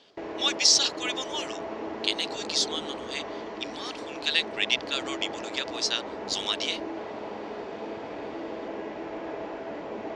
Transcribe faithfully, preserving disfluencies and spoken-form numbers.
মই বিশ্বাস কৰিব নোৱাৰো কেনেকৈ কিছুমান মানুহে ইমান সোনকালে ক্ৰেডিট কাৰ্ডৰ দিবলগীয়া পইচা জমা দিয়ে।